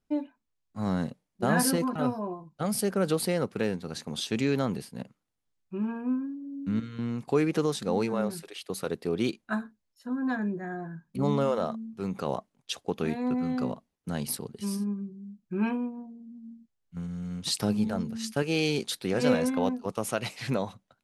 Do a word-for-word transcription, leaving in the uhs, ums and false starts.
え、はい。男なるほ性から、ど。男性から女性へのプレゼントがしかも主流なんですね。うーうん。ーん、恋人同士がお祝いをすうん。る日とされており、あ、そうなんだ。うー日本のようなん。文化は、チョコとえいった文化はえ、ないそうでうーす。ん。うーん。うーん、下着なんだ。え下着、ちょっと嫌えじゃないですか、わえ、渡されるの。